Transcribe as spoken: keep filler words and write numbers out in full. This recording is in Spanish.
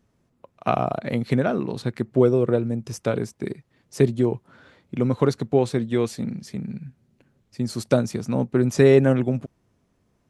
a- en general, o sea, que puedo realmente estar, este, ser yo. Y lo mejor es que puedo ser yo sin, sin, sin sustancias, ¿no? Pero en cena, en algún punto.